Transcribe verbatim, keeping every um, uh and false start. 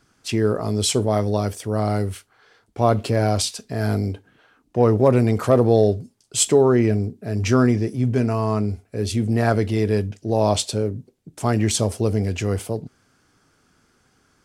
here on the Survive Alive Thrive podcast. And boy, what an incredible story and, and journey that you've been on as you've navigated loss to find yourself living a joy-filled